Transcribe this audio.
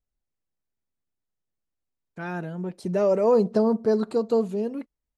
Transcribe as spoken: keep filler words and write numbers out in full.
Caramba, que da hora. Ô, então, pelo que eu tô vendo,